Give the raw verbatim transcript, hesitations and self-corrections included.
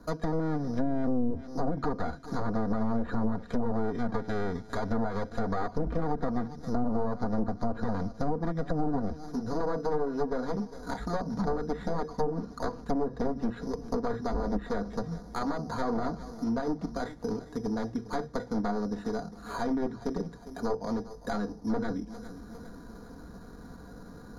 আপনার যে অভিজ্ঞতা আমাদের বাঙালি সমাজ কিভাবে এটাকে কাজে লাগাচ্ছে বা আপনি কিভাবে তাদের দুর্গ পর্যন্ত পৌঁছালেন তার ব্যাপারে কিছু বলবেন? ধন্যবাদ জানাই। আসলে বাংলাদেশে এখন অস্ট্রেলিয়াতে যেসব প্রবাস বাংলাদেশে আছে, আমার ধারণা নাইনটি পার্সেন্ট থেকে নাইনটি ফাইভ পার্সেন্ট বাংলাদেশিরা হাইলি এডুকেটেড এবং অনেক ট্যালেন্ট মেধাবী।